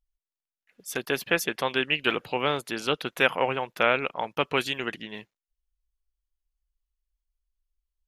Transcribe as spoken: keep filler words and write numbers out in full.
Cette espèce est endémique de la province des Hautes-Terres orientales en Papouasie-Nouvelle-Guinée.